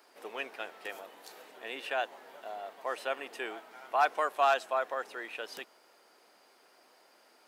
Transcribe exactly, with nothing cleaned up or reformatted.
The wind came up, and he shot uh, par seventy-two, five par fives, five par threes, shot six.